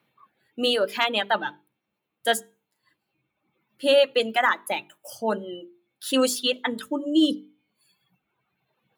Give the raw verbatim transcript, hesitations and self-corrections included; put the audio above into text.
มีอยู่แค่เนี้ยแต่แบบจะพี่เป็นกระดาษแจกทุกคนคิวชีทอันทุนนี่